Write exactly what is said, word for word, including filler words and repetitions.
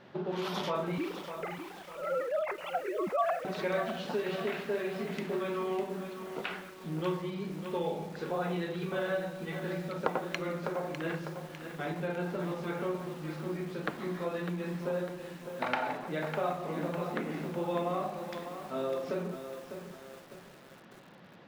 Pomimo spadli. Zkrátíš se ještě, jestli připomenul, mnozí to třeba ani nevíme, někteří jsme se podívali třeba i dnes, na internet jsem zaslechl diskuzi před tím kladením věnce, jak ta projeva vlastně vystupovala. Jsem